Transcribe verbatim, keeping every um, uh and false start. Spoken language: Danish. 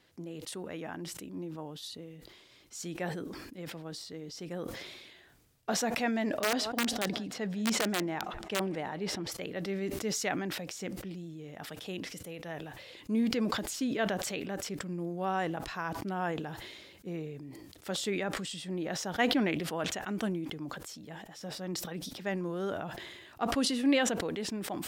NATO er hjørnestenen i vores øh, sikkerhed, øh, for vores øh, sikkerhed. Og så kan man også bruge en strategi til at vise, at man er opgaven værdig som stat, og det, det ser man for eksempel i øh, afrikanske stater, eller nye demokratier, der taler til donorer eller partnere, eller øh, forsøger at positionere sig regionalt i forhold til andre nye demokratier. Altså så en strategi kan være en måde at, at positionere sig på. Det er sådan en form